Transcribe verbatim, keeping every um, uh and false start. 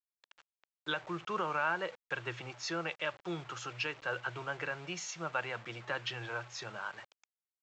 La cultura orale, per definizione, è appunto soggetta ad una grandissima variabilità generazionale.